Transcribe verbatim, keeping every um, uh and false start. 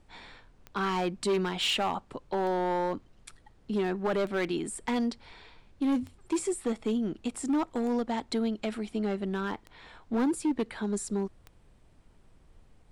I do my shop, or, you know, whatever it is. And, you know, this is the thing. It's not all about doing everything overnight. Once you become a small